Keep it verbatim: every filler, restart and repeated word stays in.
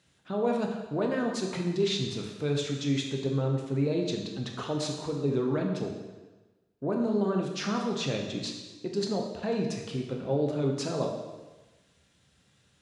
However, when outer conditions have first reduced the demand for the agent and consequently the rental, when the line of travel changes, it does not pay to keep an old hotel up.